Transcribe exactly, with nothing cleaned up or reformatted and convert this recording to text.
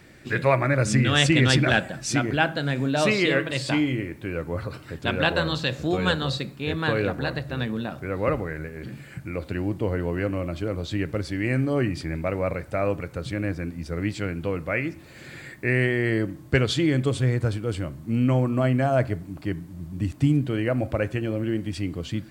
De todas maneras, sí. No es sigue, que no hay plata. Sigue. La plata en algún lado sigue, siempre está. Sí, estoy de acuerdo. Estoy la de plata acuerdo, no se fuma, no se quema, la plata está en algún lado. Estoy de acuerdo porque le, los tributos el gobierno nacional los sigue percibiendo y sin embargo ha restado prestaciones en, y servicios en todo el país. Eh, pero sigue entonces esta situación. No, no hay nada que, que distinto, digamos, para este año dos mil veinticinco. Si